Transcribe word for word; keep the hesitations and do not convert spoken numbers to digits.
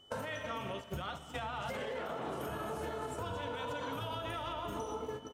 Te damos gracias.